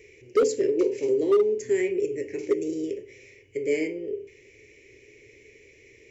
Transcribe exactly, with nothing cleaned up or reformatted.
Those who have worked for a long time in the company and then